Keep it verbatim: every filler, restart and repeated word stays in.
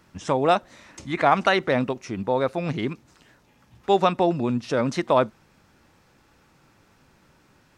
數啦，以減低病毒傳播嘅風險。部分部門常設代